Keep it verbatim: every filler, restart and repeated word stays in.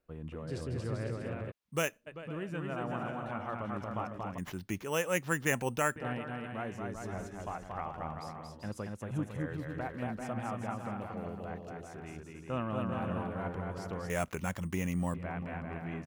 enjoy just it. Enjoy it. Yeah. But, but the reason that I want to kind of harp on these plot points is because, like, like for example, Dark Knight Rises has plot problems, and it's like, and it's like, who cares? Batman somehow got from the hole back to the city. Doesn't really matter. They're wrapping the story up. There's not going to be any more Batman movies.